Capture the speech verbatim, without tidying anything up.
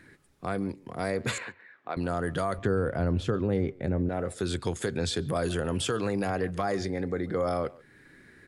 I'm I, I'm not a doctor, and I'm certainly, and I'm not a physical fitness advisor, and I'm certainly not advising anybody go out